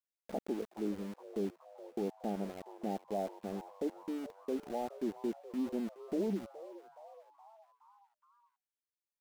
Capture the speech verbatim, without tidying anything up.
Couple of losing streaks for Calmanek snapped last night. thirteen straight losses this season, forty